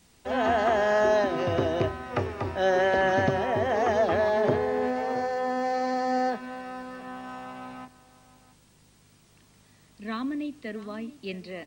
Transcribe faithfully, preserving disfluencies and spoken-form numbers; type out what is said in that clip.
ராமனை தருவாய் என்ற